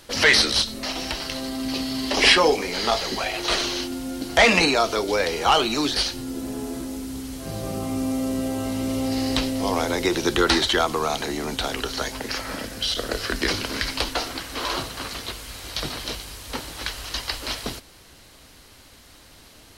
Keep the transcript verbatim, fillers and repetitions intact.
Faces. Show me another way. Any other way. I'll use it. All right, I gave you the dirtiest job around here. You're entitled to thank me for it. I'm sorry, forgive me.